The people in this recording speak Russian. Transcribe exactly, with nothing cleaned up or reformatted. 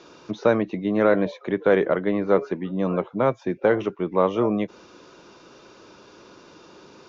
На саммите Генеральный секретарь Организации Объединенных Наций также предложил некоторые